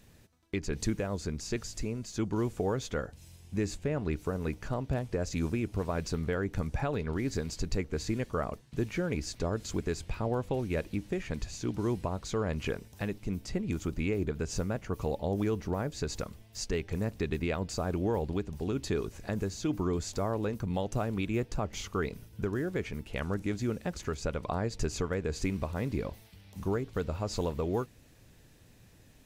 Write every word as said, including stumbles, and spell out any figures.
It's a two thousand sixteen Subaru Forester. This family-friendly compact S U V provides some very compelling reasons to take the scenic route. The journey starts with this powerful yet efficient Subaru Boxer engine, and it continues with the aid of the symmetrical all-wheel drive system. Stay connected to the outside world with Bluetooth and the Subaru Starlink multimedia touchscreen. The rear vision camera gives you an extra set of eyes to survey the scene behind you. Great for the hustle of the work